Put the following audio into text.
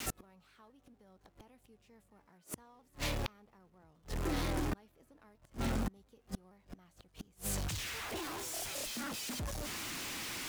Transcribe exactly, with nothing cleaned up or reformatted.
exploring how we can build a better future for ourselves and our world. Life is an art, make it your masterpiece.